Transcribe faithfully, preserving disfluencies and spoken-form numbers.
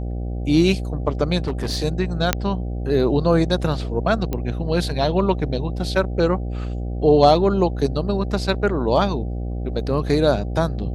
Y comportamiento que siendo innato, eh, uno viene transformando, porque es como dicen, hago lo que me gusta hacer, pero, o hago lo que no me gusta hacer, pero lo hago, que me tengo que ir adaptando.